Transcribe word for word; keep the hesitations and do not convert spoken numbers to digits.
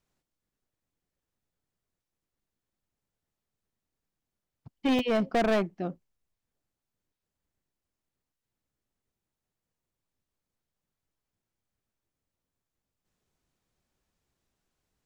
Sí, es correcto.